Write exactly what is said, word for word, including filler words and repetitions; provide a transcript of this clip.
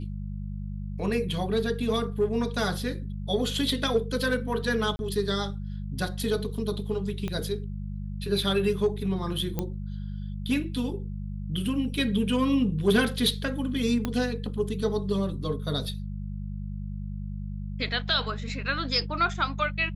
অনেক ঝগড়াঝাটি হওয়ার প্রবণতা আছে, অবশ্যই সেটা অত্যাচারের পর্যায়ে না পৌঁছে যা যাচ্ছে যতক্ষণ ততক্ষণ অব্দি ঠিক আছে, সেটা শারীরিক হোক কিংবা মানসিক হোক, কিন্তু দুজনকে দুজন বোঝার চেষ্টা করবে এই বোধহয় একটা প্রতিজ্ঞাবদ্ধ হওয়ার দরকার আছে। সেটা তো অবশ্যই, সেটা তো যে কোনো সম্পর্কের